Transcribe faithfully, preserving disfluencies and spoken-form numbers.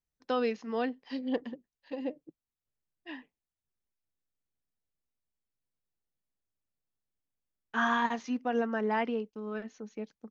Bismol. Ah, sí, para la malaria y todo eso, ¿cierto?